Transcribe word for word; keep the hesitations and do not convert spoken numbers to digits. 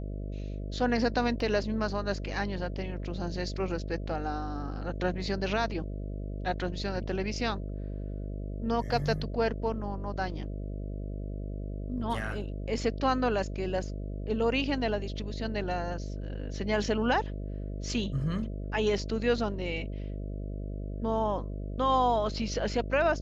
Son exactamente las mismas ondas que años han tenido nuestros ancestros respecto a la, la transmisión de radio, la transmisión de televisión. No capta tu Ah, cuerpo, no, no daña, ¿no? ya. Eh, exceptuando las que las, el origen de la distribución de la señal celular, sí. Ujú. Hay estudios donde no, no, si, si apruebas